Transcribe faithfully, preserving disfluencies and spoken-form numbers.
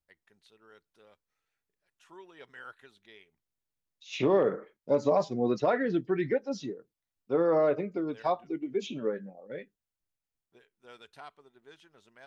I consider it uh, truly America's game. Sure, that's awesome. Well, the Tigers are pretty good this year. They're, uh, I think they're the they're top of their division right now, right? They're the top of the division. As a matter